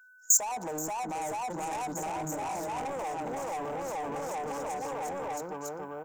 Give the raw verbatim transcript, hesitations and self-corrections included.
Sadly, sadly, sadly, sadly, sadly, sadly, sadly, sadly, sadly, sadly, sadly, sadly, sadly,